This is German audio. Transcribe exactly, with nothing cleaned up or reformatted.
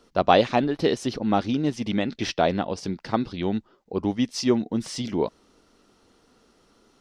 Dabei handelte es sich um marine Sedimentgesteine aus dem Kambrium, Ordovizium und Silur.